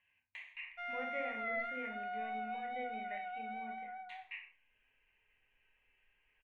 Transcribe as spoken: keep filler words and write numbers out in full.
Moja ya nusu ya milioni moja ni laki moja.